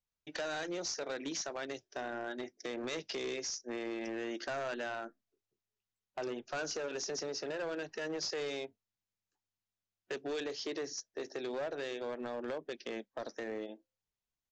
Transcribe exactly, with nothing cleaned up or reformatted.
Y cada año se realiza va, en esta en este mes que es eh, dedicado a la a la infancia y adolescencia misionera. Bueno, este año se, se pudo elegir este, este lugar de Gobernador López, que es parte de,